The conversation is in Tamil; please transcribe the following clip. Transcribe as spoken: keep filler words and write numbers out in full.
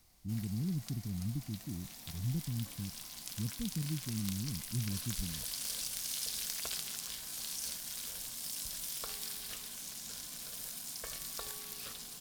உங்கள் மேலே வச்சிருக்கிற நம்பிக்கைக்கு ரொம்ப தேங்க்ஸ் சார். எப்போ சர்வீஸ் வேணும்னாலும் எங்களை கூப்பிடுங்க.